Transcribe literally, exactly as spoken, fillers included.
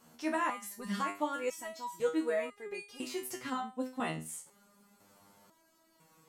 Your bags with high-quality essentials you'll be wearing for vacations to come with Quince.